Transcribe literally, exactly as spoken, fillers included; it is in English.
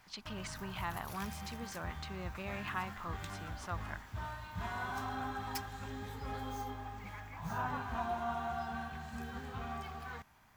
In such a case, we have at once to resort to a very high potency of sulfur.